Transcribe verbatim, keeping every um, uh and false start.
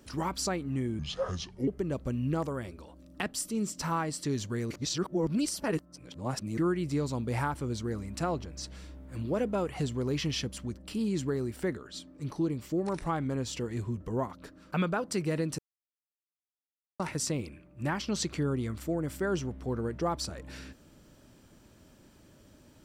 DropSite News has opened up another angle. Epstein's ties to Israeli security deals on behalf of Israeli intelligence. And what about his relationships with key Israeli figures, including former Prime Minister Ehud Barak? I'm about to get into Hussein, national security and foreign affairs reporter at DropSite.